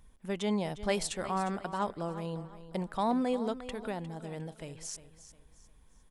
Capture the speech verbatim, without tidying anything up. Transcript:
Virginia placed her arm about Lorraine and calmly looked her grandmother in the face.